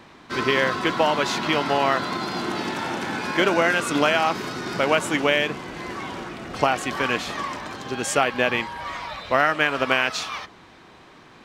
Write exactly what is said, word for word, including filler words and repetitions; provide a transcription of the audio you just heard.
Here, good ball by Shaquille Moore. Good awareness and layoff by Wesley Wade. Classy finish to the side netting by our man of the match.